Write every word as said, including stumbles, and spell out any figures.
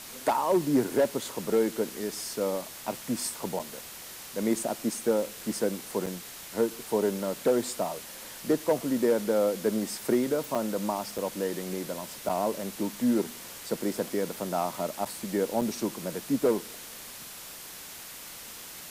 taal die rappers gebruiken is uh, artiestgebonden. De meeste artiesten kiezen voor een, voor een uh, thuistaal. Dit concludeerde Denise Vrede van de masteropleiding Nederlandse Taal en Cultuur. Ze presenteerde vandaag haar afstudeeronderzoek met de titel